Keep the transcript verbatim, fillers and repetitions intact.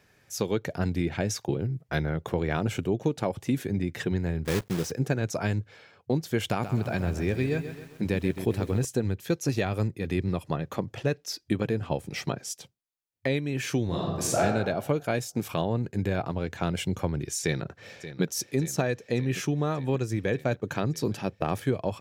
Zurück an die Highschool. Eine koreanische Doku taucht tief in die kriminellen Welten des Internets ein und wir starten mit einer Serie, in der die Protagonistin mit vierzig Jahren ihr Leben nochmal komplett über den Haufen schmeißt. Amy Schumer ist eine der erfolgreichsten Frauen in der amerikanischen Comedy-Szene. Mit Inside Amy Schumer wurde sie weltweit bekannt und hat dafür auch